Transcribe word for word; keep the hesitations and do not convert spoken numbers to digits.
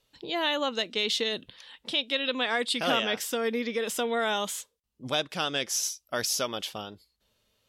Yeah, I love that gay shit. Can't get it in my Archie Hell comics, yeah. so I need to get it somewhere else. Webcomics are so much fun.